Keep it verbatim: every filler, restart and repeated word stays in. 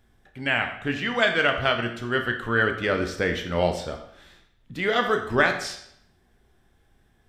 Now, because you ended up having a terrific career at the other station also. Do you have regrets?